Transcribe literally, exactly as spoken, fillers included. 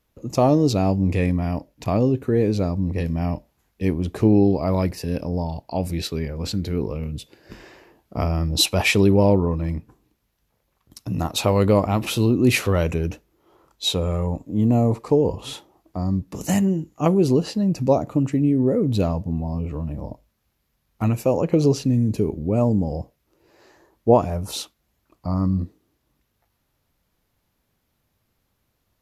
Tyler's album came out. Tyler, the Creator's album came out. It was cool. I liked it a lot. Obviously, I listened to it loads, um, especially while running. And that's how I got absolutely shredded. So, you know, of course. Um, but then I was listening to Black Country New Roads album while I was running a lot. And I felt like I was listening to it well more. Whatevs. Um...